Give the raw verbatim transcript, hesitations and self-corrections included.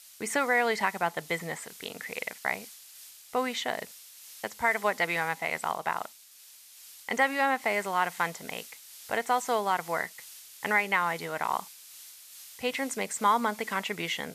We so rarely talk about the business of being creative, right? But we should. That's part of what W M F A is all about. And W M F A is a lot of fun to make, but it's also a lot of work. And right now I do it all. Patrons make small monthly contributions